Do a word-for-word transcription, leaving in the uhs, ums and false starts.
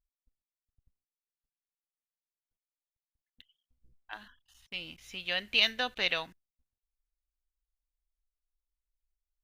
Ah, sí, sí, yo entiendo, pero